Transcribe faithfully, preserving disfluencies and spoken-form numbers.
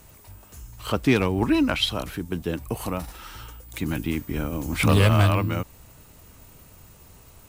خطيرة، ورينا ايش صار في بلدان أخرى كما ليبيا وإن شاء الله العربية.